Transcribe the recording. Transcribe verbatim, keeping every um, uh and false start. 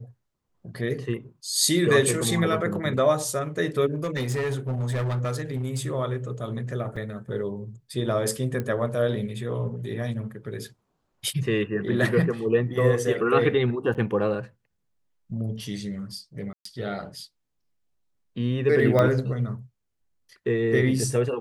Ok. Sí, Sí, yo de bajé hecho sí como me la han algo recomendado similar. bastante y todo el mundo me dice eso, como si aguantase el inicio vale totalmente la pena, pero sí, la vez que intenté aguantar el inicio dije, ay no, qué pereza. Sí, sí, el Y, la, principio es muy y lento y el problema es que deserté tiene muchas temporadas. muchísimas, demasiadas, ¿Y de pero igual películas? es bueno. ¿Te Eh, ¿te viste? sabes